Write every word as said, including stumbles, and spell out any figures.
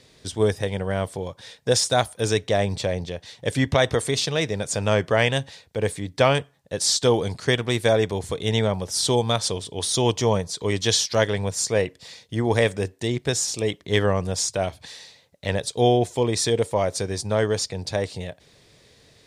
is worth hanging around for. This stuff is a game changer. If you play professionally, then it's a no-brainer, but if you don't, it's still incredibly valuable for anyone with sore muscles or sore joints, or you're just struggling with sleep. You will have the deepest sleep ever on this stuff, and it's all fully certified, so there's no risk in taking it.